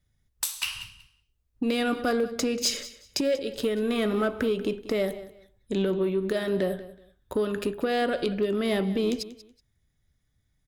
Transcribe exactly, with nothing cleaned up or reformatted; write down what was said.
Nino pa lutic tye i kin nino ma pigi tek i lobo Uganda kun kikwero i dwe me abic